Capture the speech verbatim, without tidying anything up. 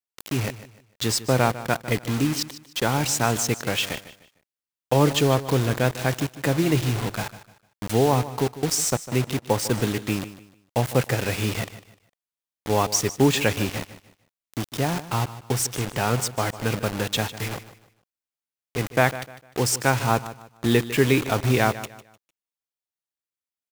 है जिस पर आपका एटलीस्ट चार साल से क्रश है, और जो आपको लगा था कि कभी नहीं होगा, वो आपको उस सपने की पॉसिबिलिटी ऑफर कर रही है। वो आपसे पूछ रही है कि क्या आप उसके डांस पार्टनर बनना चाहते हो। इनफैक्ट उसका हाथ लिटरली अभी आप